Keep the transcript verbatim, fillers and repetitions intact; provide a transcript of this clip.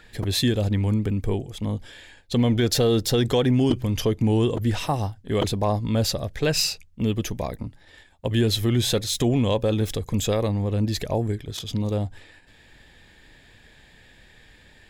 kapacier, der har de mundbind på og sådan noget. Så man bliver taget, taget godt imod på en tryg måde, og vi har jo altså bare masser af plads nede på Tobakken. Og vi har selvfølgelig sat stolene op alt efter koncerterne, hvordan de skal afvikles og sådan noget der.